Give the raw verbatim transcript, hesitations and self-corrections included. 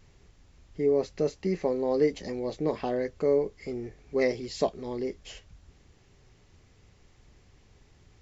he was thirsty for knowledge and was not hierarchical in where he sought knowledge